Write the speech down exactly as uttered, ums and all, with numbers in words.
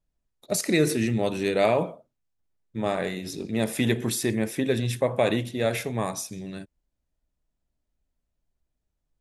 As crianças de modo geral, mas minha filha, por ser minha filha, a gente paparica e acha o máximo, né?